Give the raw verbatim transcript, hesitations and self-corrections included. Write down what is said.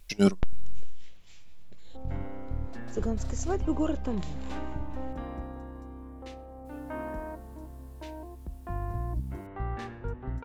düşünüyorum. Цыганская свадьба, город Тамбов.